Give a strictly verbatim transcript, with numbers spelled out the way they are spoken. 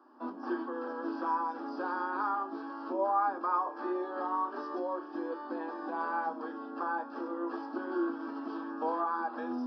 Supersonic sounds. Boy, I'm out here on this warship, and I wish my crew was smooth, for I miss